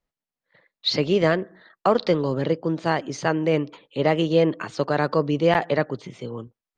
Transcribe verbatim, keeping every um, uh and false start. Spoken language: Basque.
Segidan, aurtengo berrikuntza izan den eragileen azokarako bidea erakutsi zigun.